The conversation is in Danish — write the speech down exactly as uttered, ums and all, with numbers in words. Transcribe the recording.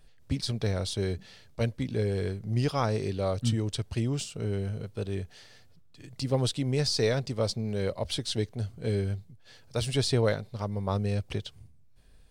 bil som deres øh, brintbil øh, Mirai eller Toyota Prius, øh, hvad det, de var måske mere sære, de var sådan øh, opsigtsvækkende. Øh, der synes jeg, C H R'en rammer meget mere plet.